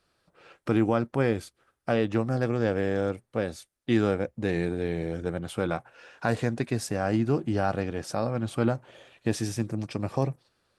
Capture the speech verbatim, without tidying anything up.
Pero igual, pues, eh, yo me alegro de haber, pues, ido de, Ve- de, de- de Venezuela. Hay gente que se ha ido y ha regresado a Venezuela y así se siente mucho mejor.